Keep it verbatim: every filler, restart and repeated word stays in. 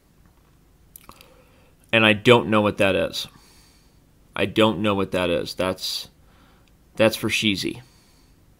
And I don't know what that is. I don't know what that is. That's that's for Sheezy.